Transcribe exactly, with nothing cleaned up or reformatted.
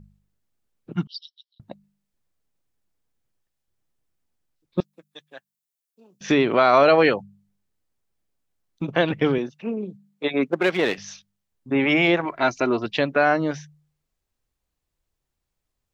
Sí, va, ahora voy yo. Dale, pues. Eh, ¿qué prefieres? ¿Vivir hasta los ochenta años